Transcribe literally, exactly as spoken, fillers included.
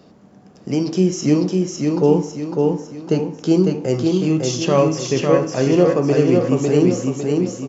Lim Kay Siu, Ko, Ko, Teck Kin, and Hugh Charles Clifford. Are you not familiar with these names?